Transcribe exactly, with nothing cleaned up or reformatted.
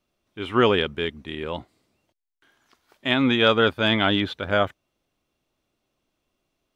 is really a big deal. And the other thing I used to have